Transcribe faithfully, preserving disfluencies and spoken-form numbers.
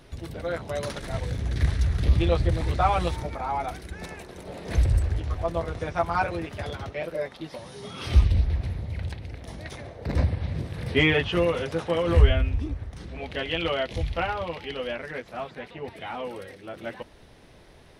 putero de juegos acá, güey. Y los que me gustaban los compraba, la verdad. Y fue cuando renté esa madre, güey, dije, a la verga, de aquí soy. Sí, de hecho, ese juego lo habían, como que alguien lo había comprado y lo había regresado, se había equivocado, güey. La, la